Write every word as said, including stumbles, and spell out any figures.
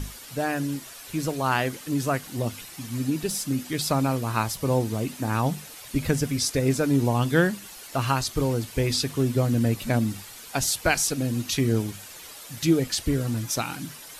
then he's alive. And he's like, look, you need to sneak your son out of the hospital right now, because if he stays any longer, the hospital is basically going to make him a specimen to do experiments on.